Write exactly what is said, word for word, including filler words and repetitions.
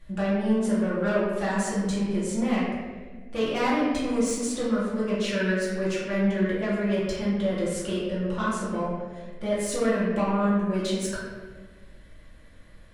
By means of a rope fastened to his neck, they added to his system of ligatures which rendered every attempt at escape impossible, that sort of bond which is